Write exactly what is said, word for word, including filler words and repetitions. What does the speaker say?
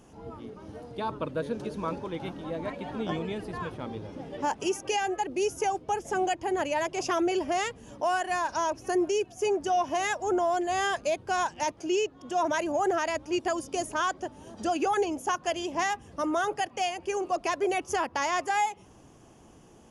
क्या प्रदर्शन किस मांग को लेकर किया गया, कितनी यूनियंस इसमें शामिल है? हाँ, इसके अंदर बीस से ऊपर संगठन हरियाणा के शामिल हैं और संदीप सिंह जो है उन्होंने एक एथलीट जो हमारी होनहार एथलीट है उसके साथ जो यौन हिंसा करी है, हम मांग करते हैं कि उनको कैबिनेट से हटाया जाए।